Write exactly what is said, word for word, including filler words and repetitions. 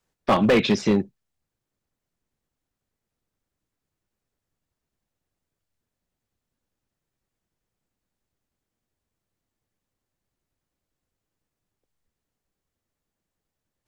防备之心。